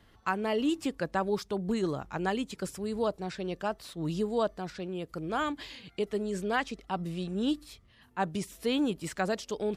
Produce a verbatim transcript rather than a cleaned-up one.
аналитика того, что было, аналитика своего отношения к отцу, его отношения к нам, это не значит обвинить, обесценить и сказать, что он